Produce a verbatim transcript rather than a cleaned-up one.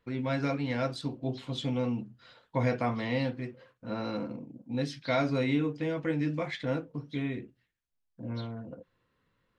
ali mais alinhado, seu corpo funcionando corretamente. Ah, nesse caso aí eu tenho aprendido bastante, porque